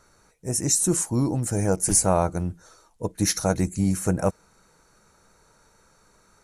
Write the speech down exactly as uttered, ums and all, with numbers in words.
Es ist zu früh, um vorherzusagen, ob die Strategie von Erfolg